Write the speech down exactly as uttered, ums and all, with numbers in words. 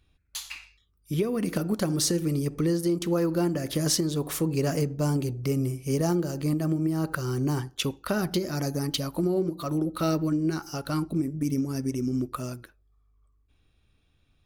Yoweri Kaguta Museveni ye pulezidenti wa Uganda akyasinze okufugira ebbanga eddene era ng'agenda mu myaka ana kyokka ate alaga nti akomawo mu kalulu ka bonna aka nkumi bbiri mu abiri mu mukaaga.